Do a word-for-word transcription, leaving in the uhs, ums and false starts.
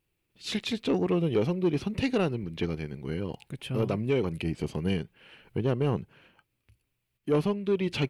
실질적으로는 여성들이 선택을 하는 문제가 되는 거예요. 그렇죠. 남녀의 관계에 있어서는. 왜냐하면 여성들이 자,